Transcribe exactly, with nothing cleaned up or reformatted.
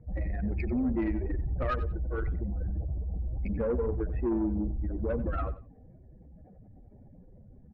And what you're going to do is start with the first one and go over to your web browser.